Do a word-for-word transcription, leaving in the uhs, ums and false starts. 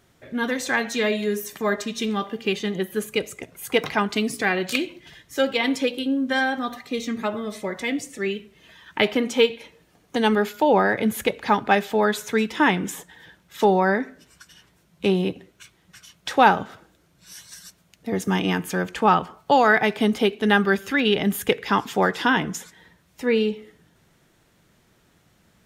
Another strategy I use for teaching multiplication is the skip, skip, skip counting strategy. So again, taking the multiplication problem of four times three, I can take the number four and skip count by fours three times. four, eight, twelve. There's my answer of twelve. Or I can take the number three and skip count four times. three,